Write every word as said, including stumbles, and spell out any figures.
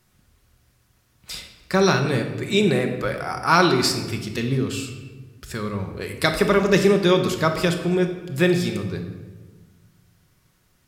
Καλά, ναι. Είναι άλλη συνθήκη τελείως, θεωρώ. Κάποια πράγματα γίνονται όντως, κάποια ας πούμε δεν γίνονται.